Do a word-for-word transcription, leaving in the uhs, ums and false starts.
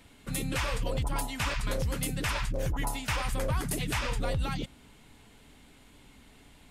In the road, only time you rip, man's running the track. With these bars, I'm bound to explode like light.